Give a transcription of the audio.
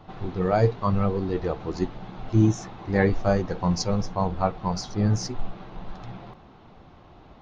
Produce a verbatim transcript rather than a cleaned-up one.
Will the Right Honourable Lady opposite please clarify the concerns from her constituency?